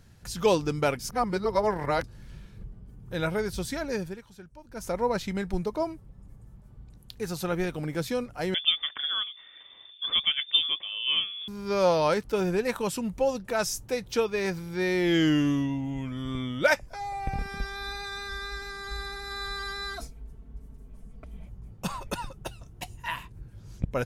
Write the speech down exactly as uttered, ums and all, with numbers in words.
Goldenberg, en las redes sociales, desde lejos el podcast, arroba gmail punto com. Esas son las vías de comunicación. Ahí me... Esto desde lejos, un podcast hecho desde... Para